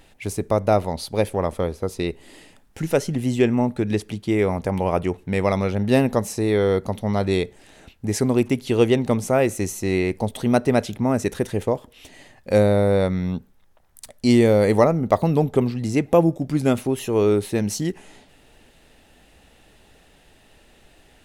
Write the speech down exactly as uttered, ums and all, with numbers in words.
je sais pas d'avance. Bref, voilà, enfin, ça c'est plus facile visuellement que de l'expliquer en termes de radio. Mais voilà, moi j'aime bien quand, c'est, euh, quand on a des, des sonorités qui reviennent comme ça, et c'est, c'est construit mathématiquement, et c'est très très fort. Euh, et, euh, et voilà, mais par contre, donc, comme je vous le disais, pas beaucoup plus d'infos sur euh, ce M C.